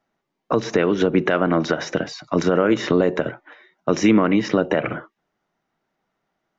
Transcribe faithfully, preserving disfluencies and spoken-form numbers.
Els déus habitaven els astres, els herois l'èter, els dimonis la terra.